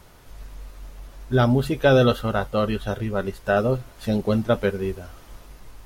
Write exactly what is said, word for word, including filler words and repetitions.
La música de los oratorios arriba listados se encuentra perdida.